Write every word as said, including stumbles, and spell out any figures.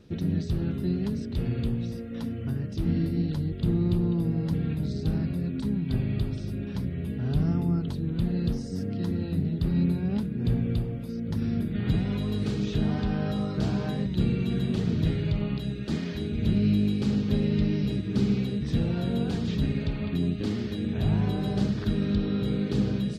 To surface curves, my dimples, I get too nervous. I want to escape in a verse. I will shout, I do will. He made me touch him. I couldn't